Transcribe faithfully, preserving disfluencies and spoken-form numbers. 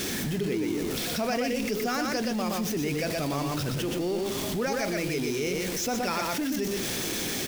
जुट गई है। खबर है कि किसान कर्ज माफी से लेकर तमाम खर्चों को पूरा करने के लिए सरकार फिर से